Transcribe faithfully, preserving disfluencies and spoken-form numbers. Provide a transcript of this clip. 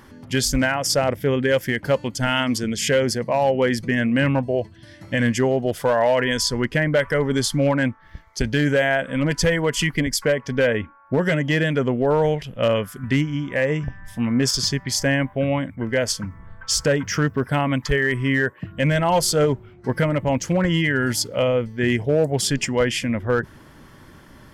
just an outside of Philadelphia a couple of times, and the shows have always been memorable and enjoyable for our audience. So we came back over this morning to do that. And let me tell you what you can expect today. We're going to get into the world of D E A from a Mississippi standpoint. We've got some state trooper commentary here. And then also, we're coming up on twenty years of the horrible situation of Hurricane